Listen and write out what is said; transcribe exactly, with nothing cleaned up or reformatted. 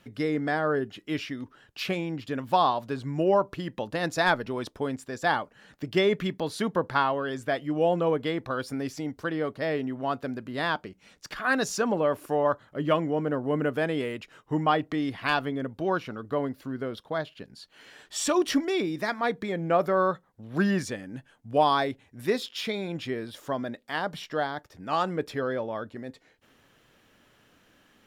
The gay marriage issue changed and evolved as more people. Dan Savage always points this out. The gay people's superpower is that you all know a gay person. They seem pretty okay and you want them to be happy. It's kind of similar for a young woman or woman of any age who might be having an abortion or going through those questions. So to me, that might be another reason why this changes from an abstract, non-material argument